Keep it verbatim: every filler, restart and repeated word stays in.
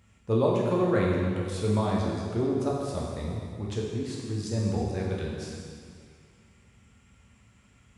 The logical arrangement of surmises builds up something which at least resembles evidence.